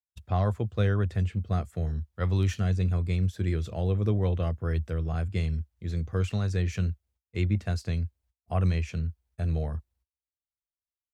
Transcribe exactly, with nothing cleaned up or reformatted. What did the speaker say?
powerful player retention platform, revolutionizing how game studios all over the world operate their live game using personalization, A B testing, automation, and more.